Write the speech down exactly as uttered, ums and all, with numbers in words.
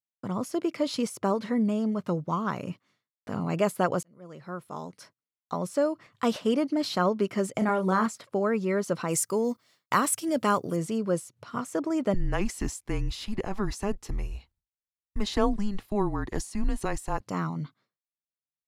but also because she spelled her name with a Y, though I guess that wasn't really her fault. Also, I hated Michelle because in our last four years of high school, asking about Lizzie was possibly the nicest thing she'd ever said to me. Michelle leaned forward as soon as I sat down.